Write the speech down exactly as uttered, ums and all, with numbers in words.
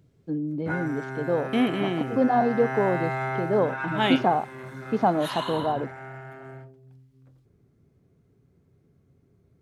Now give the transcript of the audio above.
住んでるんですけど、うんうまあ、国ん。内旅行ですけど、あのはい。ピサピサの斜塔がある